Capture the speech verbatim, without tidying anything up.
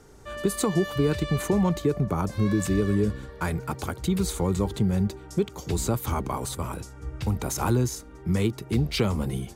bis zur hochwertigen vormontierten Badmöbelserie ein attraktives Vollsortiment mit großer Farbauswahl. Und das alles made in Germany.